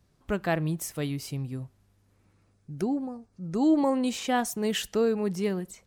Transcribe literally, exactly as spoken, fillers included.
прокормить свою семью. Думал, думал несчастный, что ему делать.